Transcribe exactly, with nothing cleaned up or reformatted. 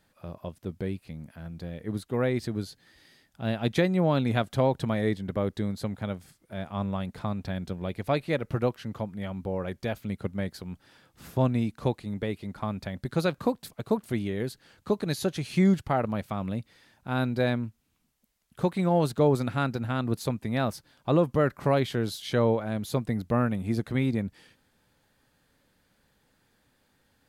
uh, of the baking, and uh, it was great. It was. I, I genuinely have talked to my agent about doing some kind of uh, online content of like, if I could get a production company on board, I definitely could make some funny cooking, baking content, because I've cooked, I cooked for years. Cooking is such a huge part of my family, and um, cooking always goes in hand in hand with something else. I love Bert Kreischer's show, um, Something's Burning. He's a comedian.